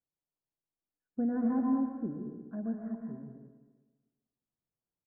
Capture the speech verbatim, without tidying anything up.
When I had my tea, I was happy.